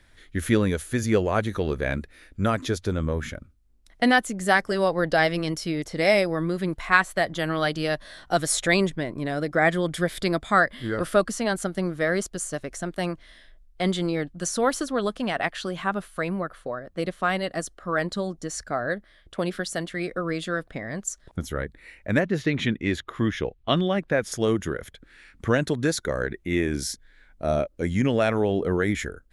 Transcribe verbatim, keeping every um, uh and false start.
You're feeling a physiological event, not just an emotion. And that's exactly what we're diving into today. We're moving past that general idea of estrangement, you know, the gradual drifting apart. Yeah. We're focusing on something very specific, something engineered. The sources we're looking at actually have a framework for it. They define it as parental discard, twenty-first century erasure of parents. That's right. And that distinction is crucial. Unlike that slow drift, parental discard is uh, a unilateral erasure.